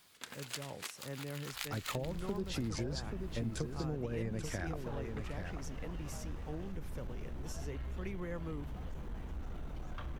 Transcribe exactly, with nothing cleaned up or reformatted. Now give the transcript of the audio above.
adults, and there has been I called for the cheeses for the cheeses, and took them uh, away the in a cab. Affiliate, which actually is an N B C-owned affiliate. This is a pretty rare move.